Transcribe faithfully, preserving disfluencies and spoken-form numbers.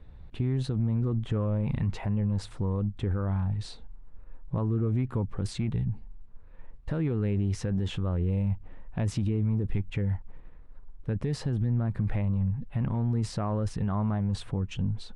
Tears of mingled joy and tenderness flowed to her eyes, while Ludovico proceeded. "Tell your lady," said the Chevalier, as he gave me the picture, "that this has been my companion and only solace in all my misfortunes.